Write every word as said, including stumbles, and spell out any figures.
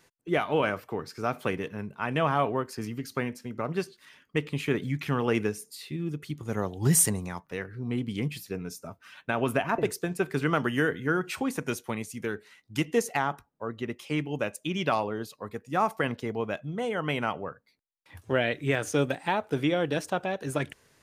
Yeah, oh, of course, because I've played it, and I know how it works because you've explained it to me, but I'm just making sure that you can relay this to the people that are listening out there who may be interested in this stuff. Now, was the app expensive? Because remember, your your choice at this point is either get this app or get a cable that's eighty dollars or get the off-brand cable that may or may not work. Right, yeah, so the app, the V R desktop app is like